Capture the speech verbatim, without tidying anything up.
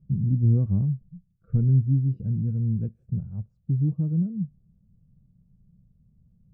Liebe Hörer, können Sie sich an Ihren letzten Arztbesuch erinnern?